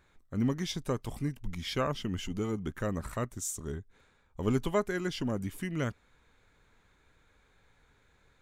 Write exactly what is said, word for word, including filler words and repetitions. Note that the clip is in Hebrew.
אני מגיש את התוכנית פגישה שמשודרת בכאן אחת עשרה, אבל לטובת אלה שמעדיפים לה...